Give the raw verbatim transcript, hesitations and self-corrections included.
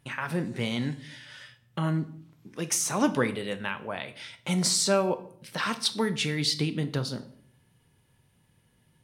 haven't been um, like celebrated in that way. And so that's where Jerry's statement doesn't